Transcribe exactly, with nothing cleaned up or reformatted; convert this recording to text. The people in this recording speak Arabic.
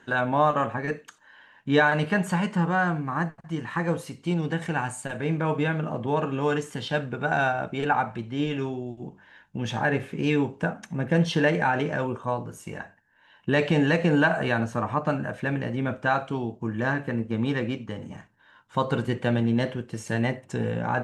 العمارة الحاجات. يعني كان ساعتها بقى معدي الحاجة وستين وداخل على السبعين بقى، وبيعمل أدوار اللي هو لسه شاب بقى بيلعب بديل و... ومش عارف ايه وبتاع، ما كانش لايق عليه قوي خالص يعني. لكن لكن لا يعني صراحة الأفلام القديمة بتاعته كلها كانت جميلة جدا يعني. فترة التمانينات والتسعينات، آه،